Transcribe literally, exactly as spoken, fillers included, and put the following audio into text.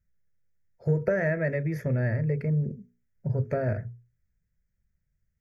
होता है, मैंने भी सुना है, लेकिन होता है।